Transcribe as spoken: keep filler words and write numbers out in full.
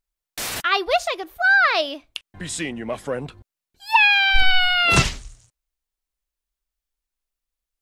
I wish I could fly! Be seeing you, my friend.